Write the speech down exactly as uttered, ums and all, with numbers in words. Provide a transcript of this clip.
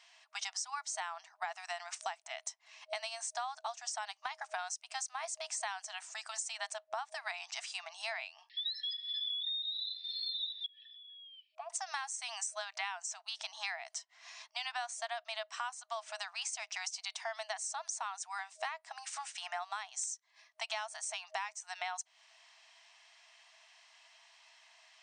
which absorb sound rather than reflect it. And they installed ultrasonic microphones because mice make sounds at a frequency that's above the range of human hearing. That's a mouse saying slow down so we can hear it. Nunavell's setup made it possible for the researchers to determine that some songs were in fact coming from female mice. The gals that sang back to the males